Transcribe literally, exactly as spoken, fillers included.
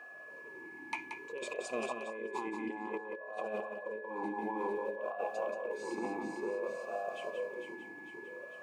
Just get some kind of T V now.